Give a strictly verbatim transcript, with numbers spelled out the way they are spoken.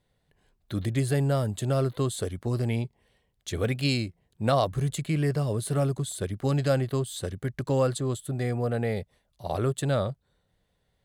తుది డిజైన్ నా అంచనాలతో సరిపోదని, చివరికి నా అభిరుచికి లేదా అవసరాలకు సరిపోని దానితో సరిపెట్టుకోవాల్సి వస్తుందేమోననే ఆలోచన.